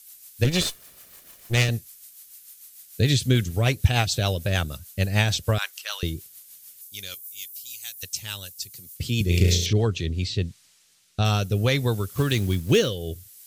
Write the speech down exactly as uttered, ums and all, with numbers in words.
They just, man, they just moved right past Alabama and asked Brian Kelly, you know, if he had the talent to compete against Georgia. And he said, uh, the way we're recruiting, we will,